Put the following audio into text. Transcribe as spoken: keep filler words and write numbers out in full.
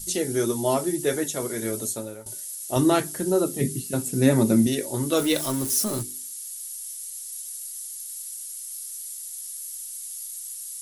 çeviriyordu. Mavi bir deve çeviriyordu sanırım. Onun hakkında da pek bir şey hatırlayamadım. Bir, onu da bir anlatsana.